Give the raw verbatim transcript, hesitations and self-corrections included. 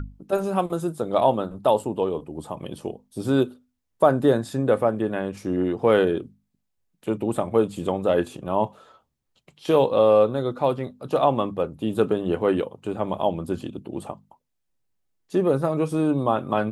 但是他们是整个澳门到处都有赌场，没错，只是饭店新的饭店那一区会就赌场会集中在一起，然后就呃那个靠近就澳门本地这边也会有，就是他们澳门自己的赌场，基本上就是蛮蛮